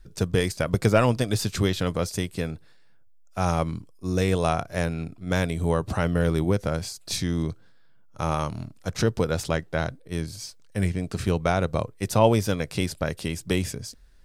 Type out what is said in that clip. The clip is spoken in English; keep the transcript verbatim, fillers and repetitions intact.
to base that, because I don't think the situation of us taking um, Layla and Manny, who are primarily with us, to um, a trip with us like that is anything to feel bad about. It's always on a case by case basis.